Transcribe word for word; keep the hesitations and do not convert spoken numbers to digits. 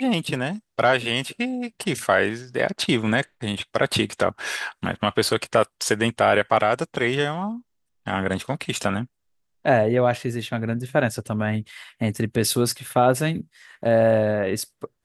gente, né? Pra gente que, que faz, é ativo, né? Que a gente pratica e tal. Mas pra uma pessoa que tá sedentária, parada, três já é uma, é uma grande conquista, né? É, e eu acho que existe uma grande diferença também entre pessoas que fazem